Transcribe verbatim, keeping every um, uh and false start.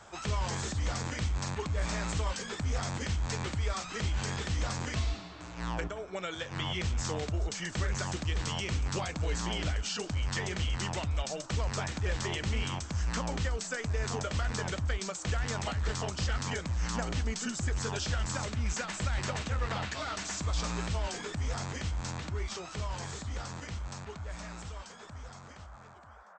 V I P, put your hands up in the V I P, in the V I P, in the V I P. They don't wanna let me in, so I brought a few friends that could get me in. White boys, me like Shorty, J M E, we run the whole club like they're being me. Couple girls say there's all the man, them the famous guy and microphone champion. Now give me two sips of the sham, Saudis outside, don't care about clamps. Smash up your phone, in the V I P, raise your glass, in the V I P, put your hands up.